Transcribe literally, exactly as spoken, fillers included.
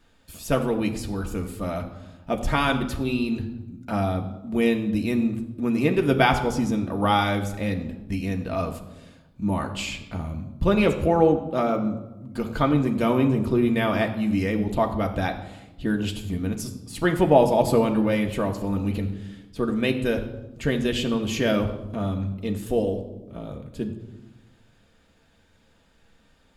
several weeks worth of uh, of time between uh, when the end when the end of the basketball season arrives and the end of March. Um, plenty of portal um, comings and goings, including now at U V A. We'll talk about that here in just a few minutes. Spring football is also underway in Charlottesville, and we can sort of make the transition on the show um, in full uh, to